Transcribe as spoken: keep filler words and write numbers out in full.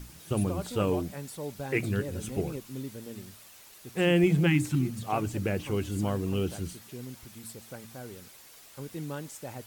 someone so ignorant in the sport. And he's made some obviously bad choices. Marvin Lewis is. And within months, they had